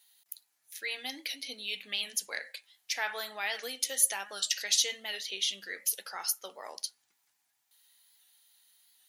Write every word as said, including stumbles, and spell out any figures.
Freeman continued Maine's work, traveling widely to establish Christian meditation groups across the world.